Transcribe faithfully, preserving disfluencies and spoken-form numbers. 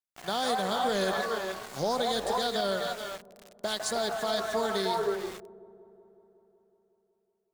nine hundred, holding it together, backside five forty.